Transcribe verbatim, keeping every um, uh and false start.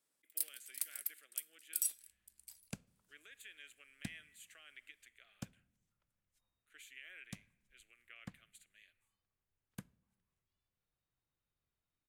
people, and so you're going to have different languages. Religion is when man's trying to get to God. Christianity is when God comes to man.